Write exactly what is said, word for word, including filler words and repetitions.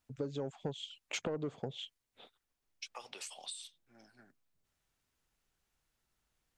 Vas-y, en France. Tu pars de France. Je pars de France. Mmh.